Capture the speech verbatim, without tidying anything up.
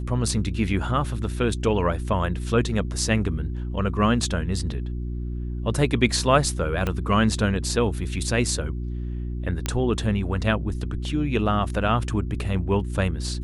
promising to give you half of the first dollar I find floating up the Sangamon on a grindstone, isn't it? I'll take a big slice, though, out of the grindstone itself, if you say so." And the tall attorney went out with the peculiar laugh that afterward became world famous.